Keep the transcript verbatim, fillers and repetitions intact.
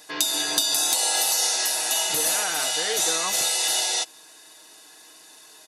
Yeah, there you go.